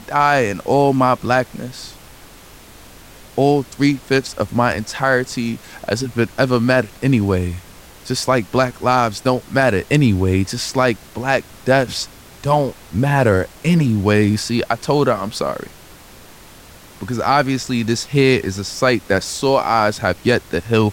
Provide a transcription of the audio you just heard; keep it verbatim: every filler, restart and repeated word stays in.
die in all my blackness. All three-fifths of my entirety as if it ever mattered anyway. Just like black lives don't matter anyway. Just like black deaths don't matter anyway. See, I told her I'm sorry. Because obviously this here is a sight that sore eyes have yet to heal